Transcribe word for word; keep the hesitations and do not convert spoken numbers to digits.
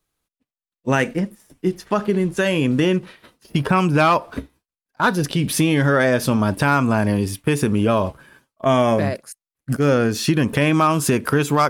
Like, it's it's fucking insane. Then she comes out. I just keep seeing her ass on my timeline, and it's pissing me off. Um, Facts. Because she done came out and said Chris Rock